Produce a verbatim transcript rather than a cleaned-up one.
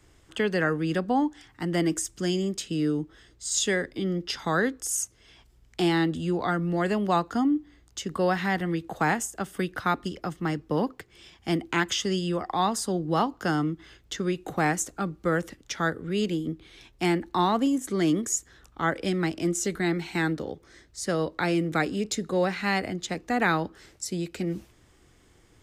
that are readable, and then explaining to you certain charts. And you are more than welcome to go ahead and request a free copy of my book. And actually, you are also welcome to request a birth chart reading. And all these links are in my Instagram handle. So I invite you to go ahead and check that out so you can